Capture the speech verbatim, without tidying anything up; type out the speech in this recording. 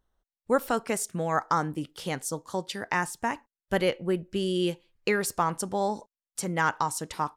We're focused more on the cancel culture aspect, but it would be irresponsible to not also talk